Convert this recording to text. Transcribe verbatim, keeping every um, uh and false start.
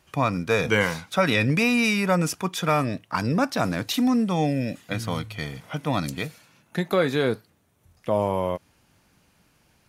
싶어하는데 네. 잘 엔비에이라는 스포츠랑 안 맞지 않나요? 팀 운동에서 음. 이렇게 활동하는 게? 그러니까 이제 어,